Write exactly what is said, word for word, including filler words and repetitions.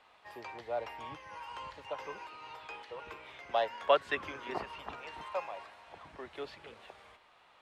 Esse lugar aqui, esses cachorros então, mas pode ser que um dia esse sítio nem exista mais. Porque é o seguinte,